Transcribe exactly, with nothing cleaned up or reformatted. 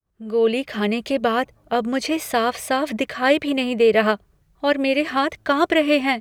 गोली खाने के बाद अब मुझे साफ साफ दिखाई भी नहीं दे रहा और मेरे हाथ कांप रहे हैं।